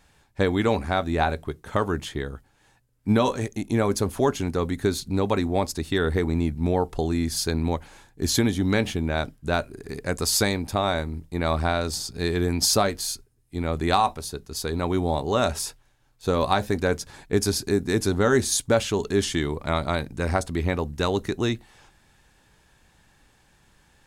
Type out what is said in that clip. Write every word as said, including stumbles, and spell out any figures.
hey, we don't have the adequate coverage here. No, you know, it's unfortunate, though, because nobody wants to hear, hey, we need more police and more. As soon as you mention that, that at the same time, you know, has it incites, you know, the opposite to say, no, we want less. So I think that's it's a it, it's a very special issue uh, I, that has to be handled delicately.